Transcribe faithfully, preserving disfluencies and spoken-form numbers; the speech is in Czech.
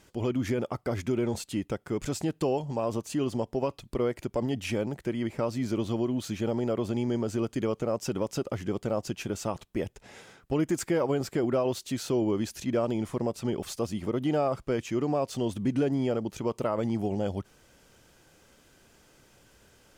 pohledu žen a každodennosti. Tak přesně to má za cíl zmapovat projekt Paměť žen, který vychází z rozhovorů s ženami narozenými mezi lety devatenáct set dvacet až devatenáct set šedesát pět. Politické a vojenské události jsou vystřídány informacemi o vztazích v rodinách, péči o domácnost, bydlení a nebo třeba trávení volného